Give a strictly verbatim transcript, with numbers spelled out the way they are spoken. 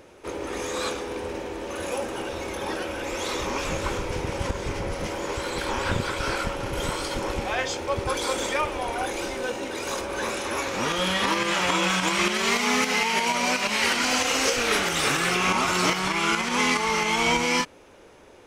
je suis pas trop trop bien, mon mec, il m'a dit.